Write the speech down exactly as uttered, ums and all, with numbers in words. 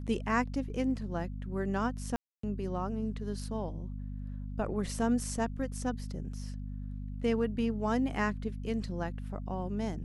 The active intellect were not something belonging to the soul, but were some separate substance. There would be one active intellect for all men.